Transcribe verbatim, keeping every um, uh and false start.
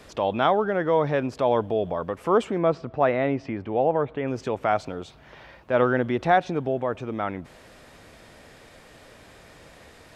Installed. Now we're going to go ahead and install our bull bar, but first we must apply anti-seize to all of our stainless steel fasteners that are going to be attaching the bull bar to the mounting.